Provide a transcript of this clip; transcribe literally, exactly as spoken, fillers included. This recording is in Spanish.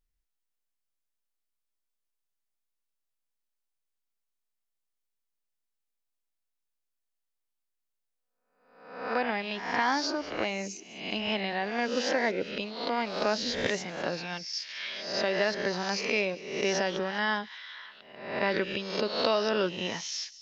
Bueno, en mi caso, pues, en general me gusta gallo pinto en todas sus presentaciones. Soy de las personas que desayuna gallo pinto todos los días.